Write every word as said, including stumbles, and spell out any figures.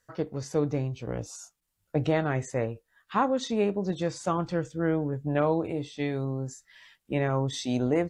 market was so dangerous. Again, I say, how was she able to just saunter through with no issues? You know, she lived